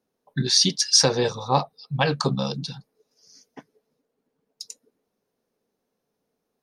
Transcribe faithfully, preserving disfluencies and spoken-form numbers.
Le site s'avérera malcommode.